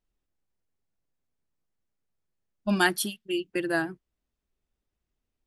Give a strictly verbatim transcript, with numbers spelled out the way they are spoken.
Con más chicle, ¿verdad?